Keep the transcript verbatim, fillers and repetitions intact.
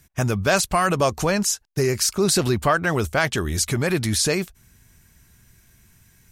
And the best part about Quince, they exclusively partner with factories committed to safe,